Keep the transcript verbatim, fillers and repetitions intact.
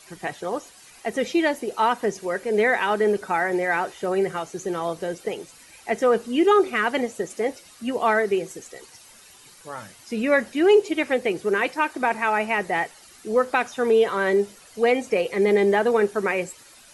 professionals. And so she does the office work, and they're out in the car, and they're out showing the houses and all of those things. And so if you don't have an assistant, you are the assistant. Right. So you are doing two different things. When I talked about how I had that workbox for me on Wednesday and then another one for my